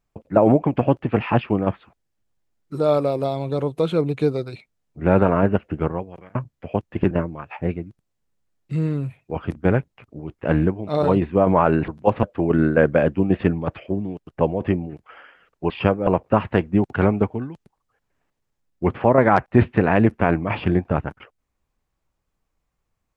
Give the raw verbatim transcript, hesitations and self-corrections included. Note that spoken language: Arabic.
لا، وممكن تحط في الحشو نفسه. لا لا لا، ما جربتهاش قبل كده دي. لا، ده انا عايزك تجربها بقى، تحط كده يا عم على الحاجه دي، امم. واخد بالك، وتقلبهم اه. كويس بقى مع البصل والبقدونس المطحون والطماطم والشبقه بتاعتك دي والكلام ده كله، واتفرج على التيست العالي بتاع المحشي اللي انت هتاكله.